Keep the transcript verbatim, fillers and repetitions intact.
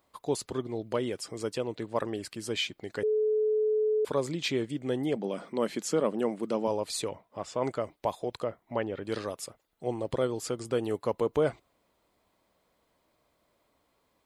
Легко спрыгнул боец, затянутый в армейский защитный костюм. Различия видно не было, но офицера в нем выдавало все – осанка, походка, манера держаться. Он направился к зданию ка пэ пэ,